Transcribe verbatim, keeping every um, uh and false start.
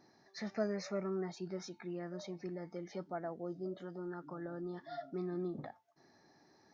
Sus padres fueron nacidos y criados en Filadelfia, Paraguay, dentro de una colonia menonita.